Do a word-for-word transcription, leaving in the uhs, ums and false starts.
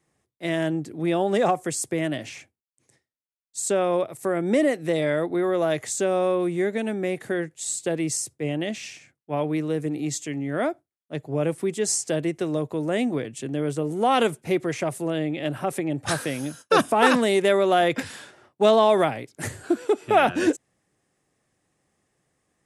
and we only offer Spanish. So for a minute there, we were like, so you're going to make her study Spanish while we live in Eastern Europe? Like, what if we just studied the local language? And there was a lot of paper shuffling and huffing and puffing. But finally, they were like, well, all right. Yeah,